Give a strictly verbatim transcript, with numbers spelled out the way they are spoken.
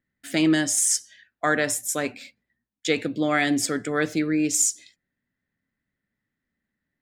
famous artists like Jacob Lawrence or Dorothy Reese.